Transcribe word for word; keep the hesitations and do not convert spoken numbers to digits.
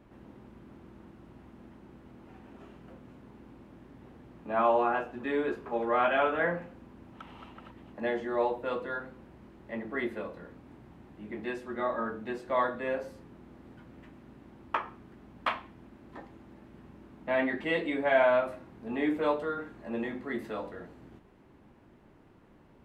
Now all I have to do is pull right out of there, and there's your old filter and your pre-filter. You can disregard or discard this. Now in your kit you have the new filter and the new pre-filter.